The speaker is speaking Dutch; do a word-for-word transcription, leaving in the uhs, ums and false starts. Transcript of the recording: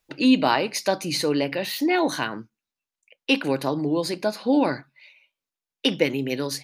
e-bikes dat die zo lekker snel gaan. Ik word al moe als ik dat hoor. Ik ben inmiddels